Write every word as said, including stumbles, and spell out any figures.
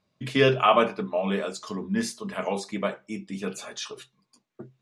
Umgekehrt arbeitete Morley als Kolumnist und Herausgeber etlicher Zeitschriften.